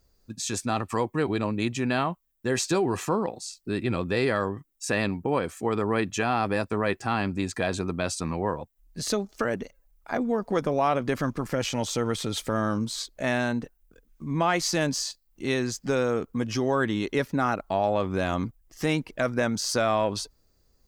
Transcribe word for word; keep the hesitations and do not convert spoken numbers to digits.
it's just not appropriate. We don't need you now. There's still referrals. You know, they are saying, boy, for the right job at the right time, these guys are the best in the world. So, Fred, I work with a lot of different professional services firms, and my sense is the majority, if not all of them, think of themselves